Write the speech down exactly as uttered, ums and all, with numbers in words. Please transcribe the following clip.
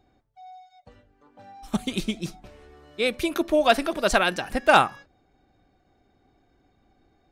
얘 핑크포가 생각보다 잘 앉아. 됐다.